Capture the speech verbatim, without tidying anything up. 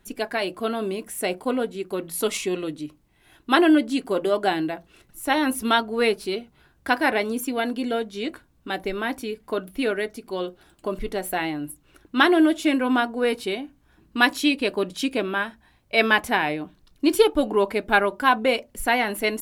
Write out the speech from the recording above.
kaka economics, psychology kod sociology. Manono ji kod oganda. Science mag weche kaka ranyisi wan gi logic, mathematics kod theoretical computer science. Manono chenro mag weche ma chike kod chike ma ematayo. Nitie pogruok e paro ka be science en